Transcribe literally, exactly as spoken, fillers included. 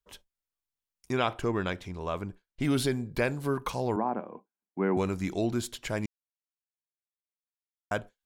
In October nineteen eleven, he was in Denver, Colorado, where one of the oldest Chinese had